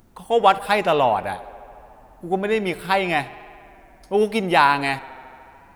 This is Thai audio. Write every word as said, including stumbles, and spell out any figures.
เขาก็วัดไข้ตลอดอ่ะกูก็ไม่ได้มีไข้ไงกูกินยาไง